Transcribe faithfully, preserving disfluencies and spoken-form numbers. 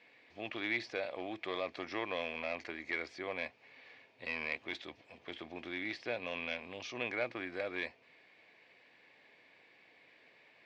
punto di vista, ho avuto l'altro giorno un'altra dichiarazione e in questo, in questo punto di vista non, non sono in grado di dare